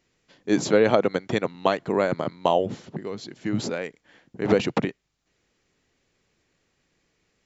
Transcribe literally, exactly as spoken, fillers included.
it's very hard to maintain a mic right at my mouth because it feels like maybe I should put it